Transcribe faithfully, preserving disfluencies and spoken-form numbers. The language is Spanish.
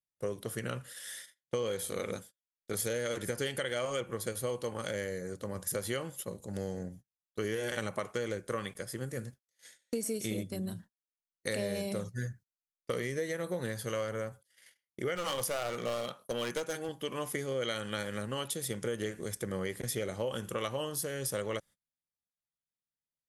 producto final, todo eso, ¿verdad? Entonces, ahorita estoy encargado del proceso de, automa- eh, de automatización, so, como estoy de- en la parte de electrónica, ¿sí me entiendes? Sí, sí, sí, entiendo. Y eh, Que, entonces, estoy de lleno con eso, la verdad. Y bueno, o sea, lo- como ahorita tengo un turno fijo de la, en la, en las noches, siempre llego, este, me voy que si a las, o- entro a las once, salgo a las